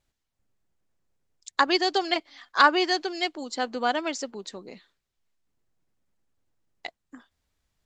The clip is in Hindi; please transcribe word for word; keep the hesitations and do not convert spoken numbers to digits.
अभी तो तुमने अभी तो तुमने पूछा, अब दोबारा मेरे से पूछोगे।